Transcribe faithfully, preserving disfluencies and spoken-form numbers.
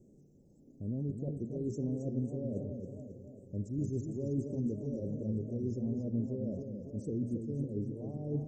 And then we kept the days of unleavened bread. And Jesus rose from the dead on the days of unleavened bread. And so he became a live